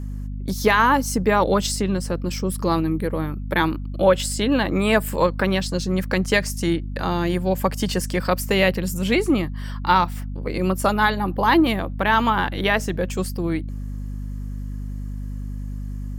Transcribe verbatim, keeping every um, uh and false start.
Я себя очень сильно соотношу с главным героем. Прям очень сильно. Не в, конечно же, не в контексте а, его фактических обстоятельств в жизни, а в эмоциональном плане прямо я себя чувствую